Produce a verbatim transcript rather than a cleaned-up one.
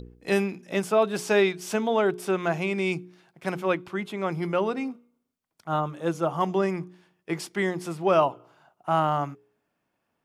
And, and so I'll just say, similar to Mahaney, I kind of feel like preaching on humility um, is a humbling experience as well. Um,